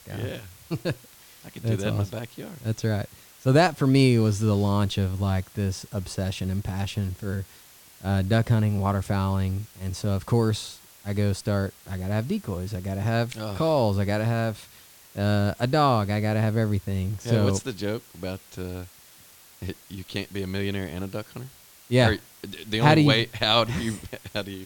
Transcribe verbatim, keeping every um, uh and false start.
Yeah. yeah. I could do that awesome. in my backyard. That's right. So that for me was the launch of like this obsession and passion for uh, duck hunting, waterfowling. And so of course I go start, I got to have decoys. I got to have oh. calls. I got to have uh, a dog. I got to have everything. Yeah, so what's the joke about uh, it, you can't be a millionaire and a duck hunter? Yeah. Or the only how do you, way, how do you, how do you